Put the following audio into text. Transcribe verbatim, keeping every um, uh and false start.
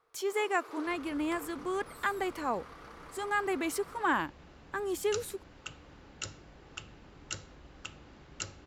थि जायगाखौ नागिरनाया जोबोद आन्दायथाव। जों आन्दायबायसो खोमा। आं एसे उसु